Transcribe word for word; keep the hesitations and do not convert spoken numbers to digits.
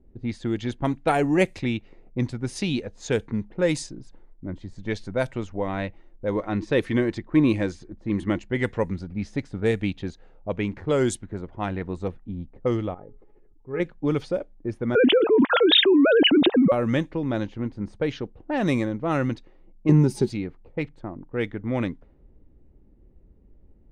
The sewage is pumped directly into the sea at certain places. And she suggested that was why they were unsafe. You know, eThekwini has, it seems, much bigger problems. At least six of their beaches are being closed because of high levels of E. coli. Greg Olofse is the manager of environmental management and spatial planning and environment in the city of Cape Town. Greg, good morning.